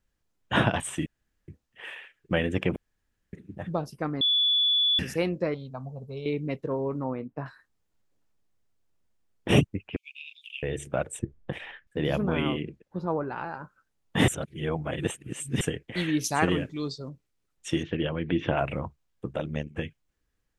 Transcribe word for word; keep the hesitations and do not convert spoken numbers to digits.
Ah, sí. Imagínense que... básicamente sesenta y la mujer de metro noventa. que es, parce. Eso es Sería una muy... cosa volada Sonido, imagínense. Sí, y bizarro sería, incluso. sí, sería muy bizarro. Totalmente.